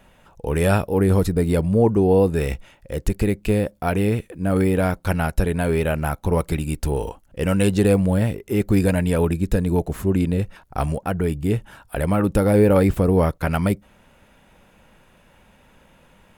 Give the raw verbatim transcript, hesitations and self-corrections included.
ũrĩa ũrĩhotithagia mũndũ wothe etĩkĩrĩke arĩ na wĩra kana atarĩ na wĩra na akorwo akĩrigitwo. Ĩno nĩ njĩra ĩmwe ĩkũiganania ũrigitani gũkũ bũrũri-inĩ, amu andũ aingĩ arĩa marutaga wĩra wa ibarũa kana